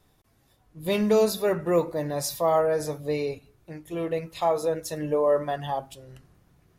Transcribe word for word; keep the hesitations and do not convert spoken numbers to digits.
Windows were broken as far as away, including thousands in lower Manhattan.